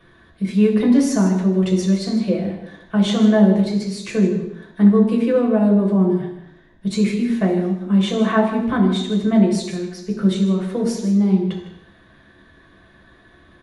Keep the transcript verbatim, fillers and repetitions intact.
If you can decipher what is written here, I shall know that it is true, and will give you a robe of honour. But if you fail, I shall have you punished with many strokes, because you are falsely named.